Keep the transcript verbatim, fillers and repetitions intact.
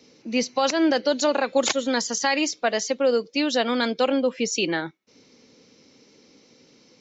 Disposen de tots els recursos necessaris per a ser productius en un entorn d'oficina.